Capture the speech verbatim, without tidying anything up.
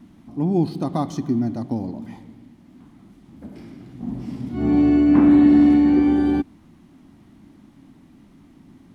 Luvusta kaksikymmentäkolme.